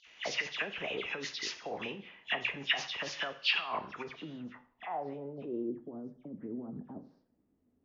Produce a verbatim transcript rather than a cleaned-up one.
Her sister played hostess for me and confessed herself charmed with Eve, as indeed was everyone else.